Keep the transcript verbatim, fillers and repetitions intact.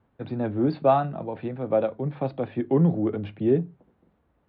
ob sie nervös waren, aber auf jeden Fall war da unfassbar viel Unruhe im Spiel.